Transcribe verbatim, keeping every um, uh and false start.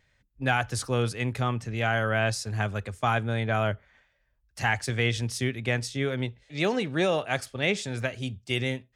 not disclose income to the I R S and have like a five million dollars tax evasion suit against you. I mean, the only real explanation is that he didn't